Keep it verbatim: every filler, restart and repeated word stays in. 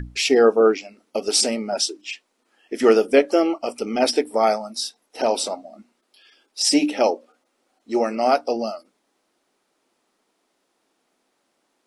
share version of the same message. If you're the victim of domestic violence, tell someone. Seek help. You are not alone.